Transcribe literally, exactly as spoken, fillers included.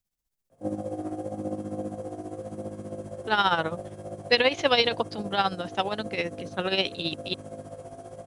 Claro, pero ahí se va a ir acostumbrando, está bueno que que salga y y